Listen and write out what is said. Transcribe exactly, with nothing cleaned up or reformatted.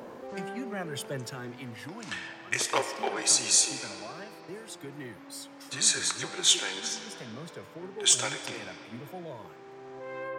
If you'd rather spend time enjoying it's not always easy. Alive, there's good news. This is stupid strength. The starting